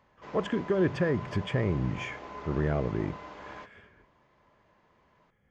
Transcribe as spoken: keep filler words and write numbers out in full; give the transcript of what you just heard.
What's it going to take to change the reality?